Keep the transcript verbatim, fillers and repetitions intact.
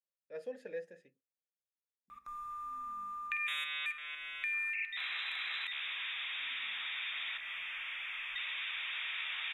Azul celeste, sí.